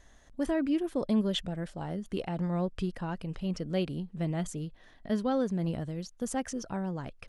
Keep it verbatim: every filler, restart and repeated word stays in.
With our beautiful English butterflies, the admiral, peacock, and painted lady, Vanessae, as well as many others, the sexes are alike.